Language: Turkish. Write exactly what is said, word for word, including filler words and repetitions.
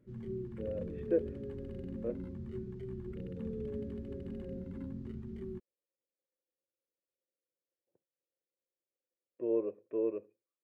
Ya işte bak. Doğru, doğru.